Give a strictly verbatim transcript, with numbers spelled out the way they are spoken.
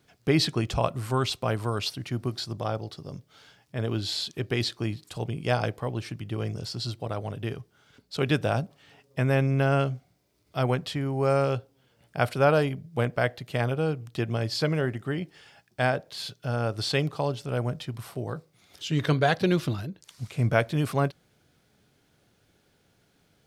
basically taught verse by verse through two books of the Bible to them. And it was, it basically told me, yeah, I probably should be doing this. This is what I want to do. So I did that. And then uh, I went to, uh, after that, I went back to Canada, did my seminary degree at uh, the same college that I went to before. So you come back to Newfoundland? I came back to Newfoundland.